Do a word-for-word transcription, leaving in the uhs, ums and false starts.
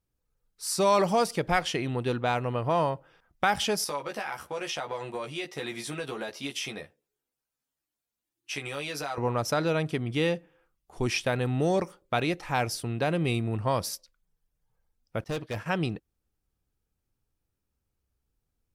سالهاست که پخش این مدل برنامه‌ها بخش ثابت اخبار شبانگاهی تلویزیون دولتی چینه. چینی‌ها یه ضرب المثل دارن که میگه کشتن مرغ برای ترسوندن میمون هاست و طبق همین